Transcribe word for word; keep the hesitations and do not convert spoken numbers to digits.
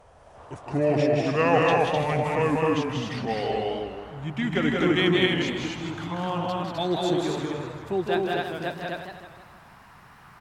Of course, without a fine focus control. You do get a good image, but you can't alter your full depth, depth, depth, depth.